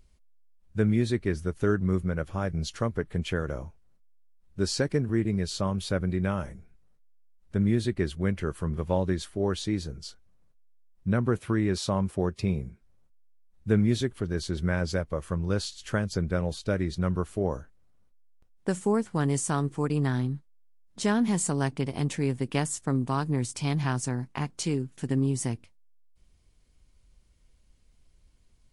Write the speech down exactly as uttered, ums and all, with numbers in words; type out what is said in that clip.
The music is the third movement of Haydn's Trumpet Concerto. The second reading is Psalm seventy-nine. The music is Winter from Vivaldi's Four Seasons. Number three is Psalm fourteen. The music for this is Mazeppa from Liszt's Transcendental Studies number four. The fourth one is Psalm forty-nine. John has selected entry of the guests from Wagner's Tannhauser, Act two, for the music.